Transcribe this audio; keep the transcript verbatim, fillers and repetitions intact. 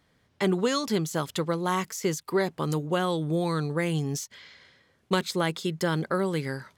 and willed himself to relax his grip on the well-worn reins, much like he'd done earlier